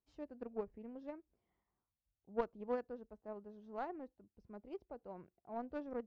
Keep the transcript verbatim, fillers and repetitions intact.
Еще это другой фильм уже. Вот, его я тоже поставила даже желаемое, чтобы посмотреть потом. Он тоже вроде